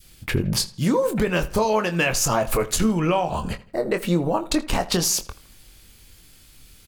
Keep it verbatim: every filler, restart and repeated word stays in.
You've been a thorn in their side for too long, and if you want to catch a sp-